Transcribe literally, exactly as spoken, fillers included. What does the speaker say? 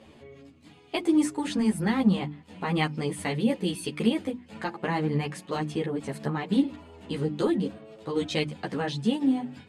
Это не скучные знания, понятные советы и секреты, как правильно эксплуатировать автомобиль и в итоге получать от вождения